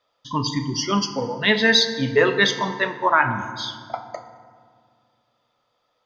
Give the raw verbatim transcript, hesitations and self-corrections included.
Les constitucions poloneses i belgues contemporànies.